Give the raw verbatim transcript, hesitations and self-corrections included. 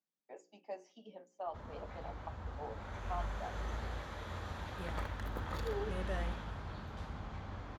because he himself may have been uncomfortable with the concept. Yeah, maybe.